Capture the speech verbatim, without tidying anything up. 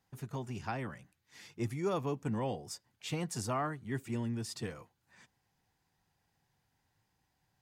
difficulty hiring. If you have open roles, chances are you're feeling this too.